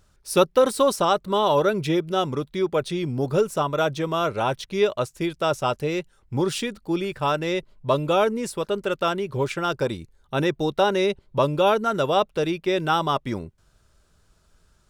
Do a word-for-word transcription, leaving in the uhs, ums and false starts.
સત્તરસો સાતમાં ઔરંગઝેબના મૃત્યુ પછી મુઘલ સામ્રાજ્યમાં રાજકીય અસ્થિરતા સાથે, મુર્શિદ કુલી ખાને બંગાળની સ્વતંત્રતાની ઘોષણા કરી અને પોતાને બંગાળના નવાબ તરીકે નામ આપ્યું.